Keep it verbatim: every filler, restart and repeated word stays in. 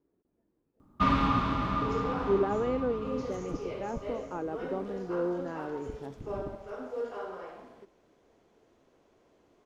El labelo imita en este caso al abdomen de una abeja.